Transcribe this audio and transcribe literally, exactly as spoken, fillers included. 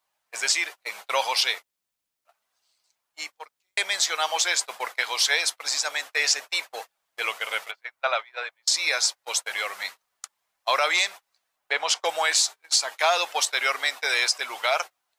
Es decir, entró José. ¿Y por qué mencionamos esto? Porque José es precisamente ese tipo de lo que representa la vida de Mesías posteriormente. Ahora bien, vemos cómo es sacado posteriormente de este lugar